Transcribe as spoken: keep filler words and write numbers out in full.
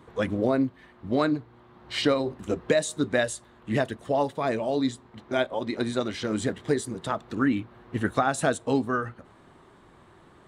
like one one show, the best of the best. You have to qualify at all these that all the, these other shows. You have to place in the top three. If your class has over